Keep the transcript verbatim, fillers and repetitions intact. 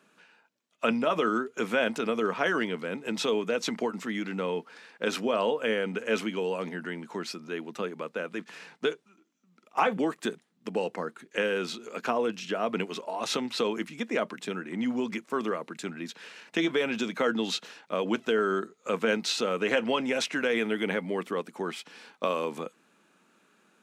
another event, another hiring event. And so that's important for you to know as well. And as we go along here during the course of the day, we'll tell you about that. They've, the, I worked at the ballpark as a college job, and it was awesome. So if you get the opportunity, and you will get further opportunities, take advantage of the Cardinals uh, with their events. Uh, they had one yesterday, and they're going to have more throughout the course of